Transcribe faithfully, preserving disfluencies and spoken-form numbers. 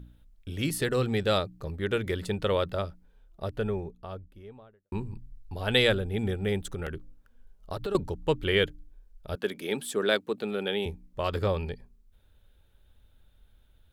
లీ Sedol మీద computer గెలిచిన తర్వాత అతను ఆ గేమ్ ఆడటం మానేయాలని నిర్ణయించుకున్నాడు. అతనో గొప్ప ప్లేయర్, అతడి గేమ్స్ చూడలేకపోతున్నానని బాధగా ఉంది.